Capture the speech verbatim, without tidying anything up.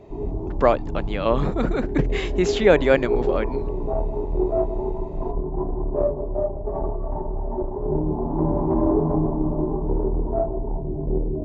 brought on your history, or do you want to move on?